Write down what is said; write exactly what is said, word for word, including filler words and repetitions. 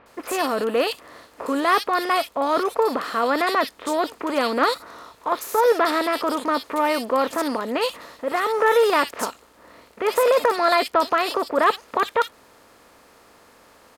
मान्छेहरूले खुलापनलाई अरूको भावनामा चोट पुर्याउन असल बहानाको रूपमा प्रयोग गर्छन् भन्ने राम्ररी याद छ। त्यसैले त मलाई तपाईँको कुरा पटक्क